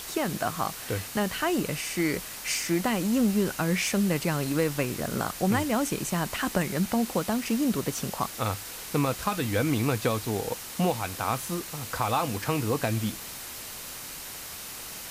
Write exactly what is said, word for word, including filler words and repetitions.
片的哈。对，那他也是时代应运而生的这样一位伟人了。我们来了解一下他本人，包括当时印度的情况。啊，那么他的原名呢叫做莫罕达斯·卡拉姆昌德甘地。